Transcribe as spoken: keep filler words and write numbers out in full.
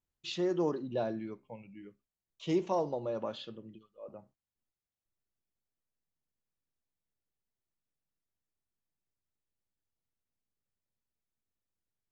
şeye doğru ilerliyor konu diyor. Keyif almamaya başladım diyordu adam.